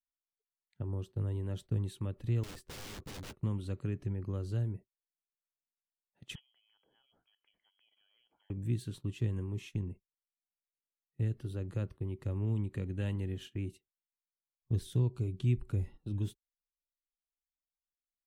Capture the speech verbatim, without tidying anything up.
А может, она ни на что не смотрела и стояла перед окном с закрытыми глазами? О чем любви со случайным мужчиной? Эту загадку никому никогда не решить. Высокая, гибкая, с густой